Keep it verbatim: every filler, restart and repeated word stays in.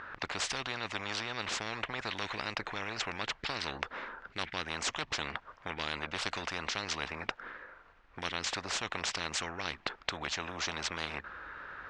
The custodian of the museum informed me that local antiquaries were much puzzled, not by the inscription, or by any difficulty in translating it, but as to the circumstance or rite to which allusion is made.